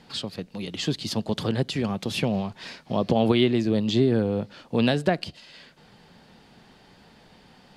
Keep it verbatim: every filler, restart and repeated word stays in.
En fait, bon, il y a des choses qui sont contre nature, hein, attention, on ne va pas envoyer les O N G euh, au Nasdaq.